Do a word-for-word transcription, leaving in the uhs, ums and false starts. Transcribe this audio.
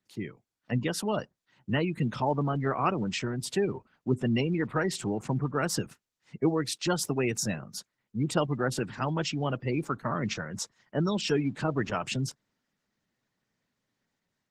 Q. And guess what? Now you can call them on your auto insurance too with the Name Your Price tool from Progressive. It works just the way it sounds. You tell Progressive how much you want to pay for car insurance, and they'll show you coverage options